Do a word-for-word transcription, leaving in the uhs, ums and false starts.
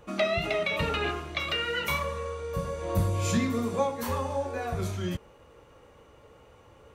She was walking on down the street.